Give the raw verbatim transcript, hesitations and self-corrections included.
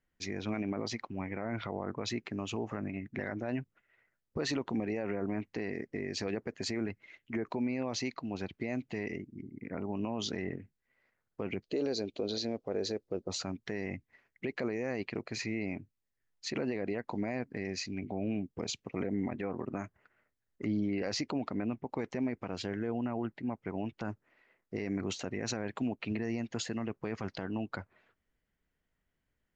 si es un animal así como de granja o algo así que no sufra ni le hagan daño, pues sí lo comería, realmente eh, se oye apetecible. Yo he comido así como serpiente y algunos eh, pues reptiles, entonces sí me parece pues bastante rica la idea y creo que sí, sí la llegaría a comer eh, sin ningún pues problema mayor, ¿verdad? Y así como cambiando un poco de tema y para hacerle una última pregunta, eh, me gustaría saber como qué ingrediente a usted no le puede faltar nunca.